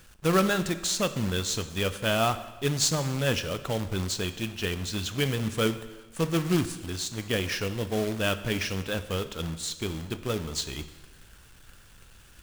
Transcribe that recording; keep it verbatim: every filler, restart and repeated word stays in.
The romantic suddenness of the affair in some measure compensated James's womenfolk for the ruthless negation of all their patient effort and skilled diplomacy.